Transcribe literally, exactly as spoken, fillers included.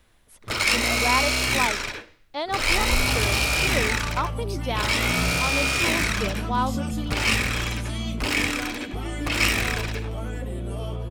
in erratic flight. An optometer steers up and down on a tool stem while repeating